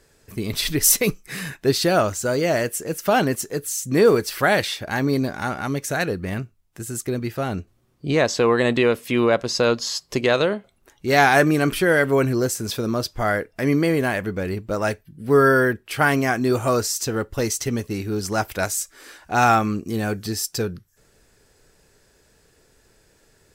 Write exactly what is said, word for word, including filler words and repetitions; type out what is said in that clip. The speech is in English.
the introducing the show. So yeah, it's it's fun. It's it's new. It's fresh. I mean, I, I'm excited, man. This is gonna be fun. Yeah. So we're gonna do a few episodes together. Yeah, I mean, I'm sure everyone who listens, for the most part, I mean, maybe not everybody, but like we're trying out new hosts to replace Timothy, who's left us, um, you know, just to